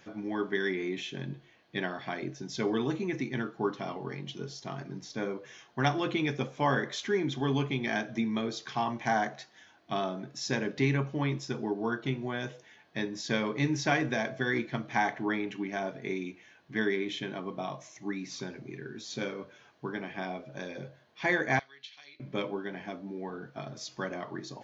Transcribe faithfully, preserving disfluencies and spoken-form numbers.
more variation in our heights. And so we're looking at the interquartile range this time. And so we're not looking at the far extremes, we're looking at the most compact um, set of data points that we're working with. And so inside that very compact range, we have a variation of about three centimeters. So we're going to have a higher average height, but we're going to have more uh, spread out results.